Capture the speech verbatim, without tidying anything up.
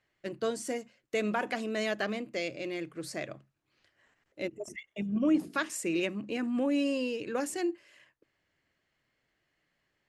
Entonces te embarcas inmediatamente en el crucero. Entonces es muy fácil y es, y es muy, lo hacen